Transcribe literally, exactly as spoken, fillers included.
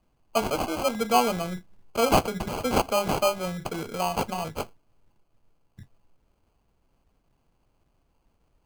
Officers of the government posted the physical surveillance last night.